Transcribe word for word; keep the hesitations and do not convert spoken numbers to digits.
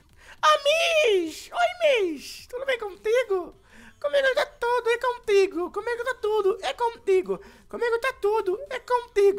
Ah, Miss! Oi, Miss! Tudo bem contigo? Comigo tá tudo, é contigo. Comigo tá tudo, é contigo. Comigo tá tudo, é contigo.